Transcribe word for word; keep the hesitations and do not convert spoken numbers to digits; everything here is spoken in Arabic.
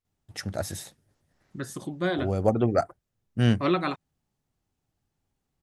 مش متاسس. بس خد بالك، وبرضه لا. امم. اقول لك على